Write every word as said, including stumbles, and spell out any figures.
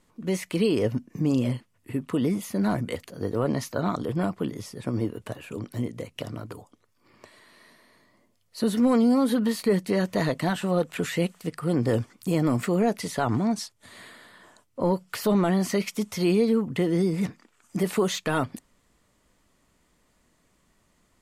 beskrev mer hur polisen arbetade. Det var nästan aldrig några poliser som huvudpersoner i deckarna då. Så småningom så beslöt vi att det här kanske var ett projekt vi kunde genomföra tillsammans. Och sommaren sextiotre gjorde vi det första